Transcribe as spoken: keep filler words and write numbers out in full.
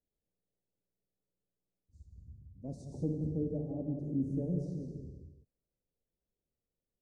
Was kommt heute Abend im Fernsehen?